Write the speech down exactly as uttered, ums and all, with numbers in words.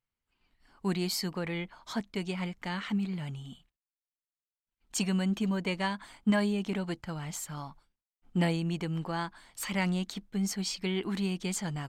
우리 수고를 헛되게 할까 함일러니 지금은 디모데가 너희에게로부터 와서 너희 믿음과 사랑의 기쁜 소식을 우리에게 전하고